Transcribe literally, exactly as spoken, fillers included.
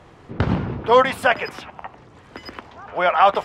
thirty seconds. We are out of